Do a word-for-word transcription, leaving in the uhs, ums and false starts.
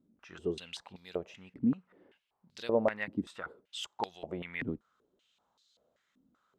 čiže so zemskými ročníkmi. Drevo má nejaký vzťah s kovovými ročníkmi.